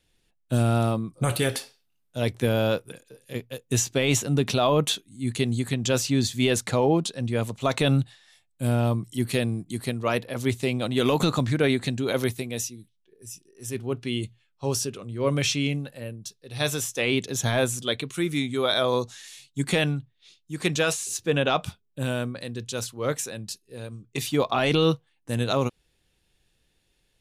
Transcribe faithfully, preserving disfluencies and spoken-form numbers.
Um, Not yet. Like the uh, a space in the cloud, you can you can just use V S Code, and you have a plugin. Um, you can you can write everything on your local computer. You can do everything as you as, as it would be hosted on your machine, and it has a state. It has like a preview U R L. You can you can just spin it up, um, and it just works. And um, if you're idle, then it auto